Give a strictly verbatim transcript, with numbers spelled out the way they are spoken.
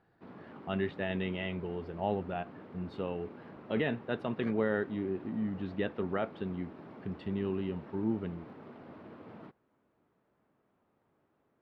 understanding angles and all of that. And so again, that's something where you you just get the reps and you continually improve and